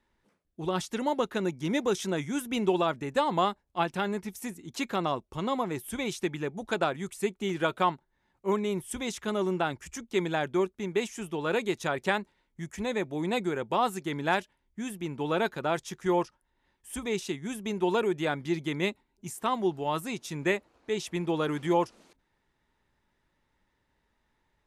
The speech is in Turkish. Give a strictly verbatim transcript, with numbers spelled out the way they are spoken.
Ulaştırma Bakanı gemi başına yüz bin dolar dedi ama alternatifsiz iki kanal Panama ve Süveyş'te bile bu kadar yüksek değil rakam. Örneğin Süveyş kanalından küçük gemiler dört bin beş yüz dolara geçerken yüküne ve boyuna göre bazı gemiler yüz bin dolara kadar çıkıyor. Süveyş'e yüz bin dolar ödeyen bir gemi İstanbul Boğazı için de beş bin dolar ödüyor.